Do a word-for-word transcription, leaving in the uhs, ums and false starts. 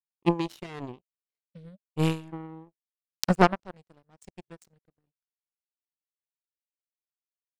עם מי שאני. מהמם. אמ, אז למה פנית אליי? מה ציפית בעצם לקבל?